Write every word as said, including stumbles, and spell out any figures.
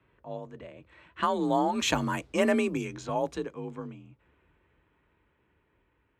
all the day? How long shall my enemy be exalted over me?